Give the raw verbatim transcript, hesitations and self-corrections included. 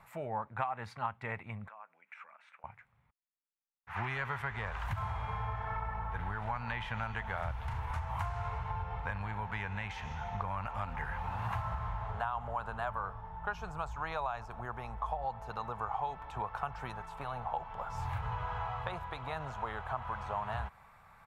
for God is not dead, in God we trust. Watch. If we ever forget that we're one nation under God, then we will be a nation gone under. Now more than ever, Christians must realize that we are being called to deliver hope to a country that's feeling hopeless. Faith begins where your comfort zone ends.